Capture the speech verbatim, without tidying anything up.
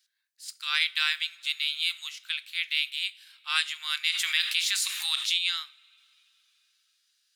Sky diving जनेहियें मुश्कल खेढें गी आजमाने च में किश संकोची आं।